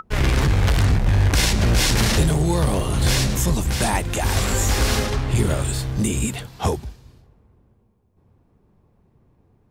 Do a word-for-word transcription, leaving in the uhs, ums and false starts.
In a world full of bad guys, heroes need hope.